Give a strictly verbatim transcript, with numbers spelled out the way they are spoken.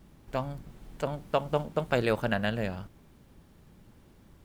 ต้องต้องต้องต้องต้องไปเร็วขนาดนั้นเลยเหรอ